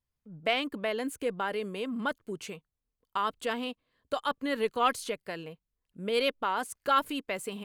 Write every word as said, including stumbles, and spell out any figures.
Bank balance کے بارے میں مت پوچھیں۔ آپ چاہیں تو اپنے ریکارڈز چیک کر لیں۔ میرے پاس کافی پیسے ہیں۔